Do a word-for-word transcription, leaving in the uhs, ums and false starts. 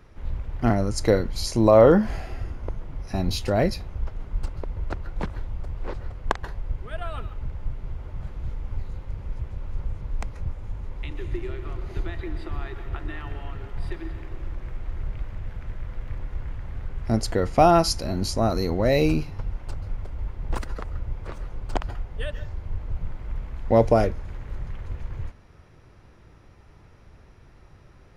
Alright, let's go slow and straight. Right on. End of the over. The batting side are now on seventy. Let's go fast and slightly away. Yes. Well played.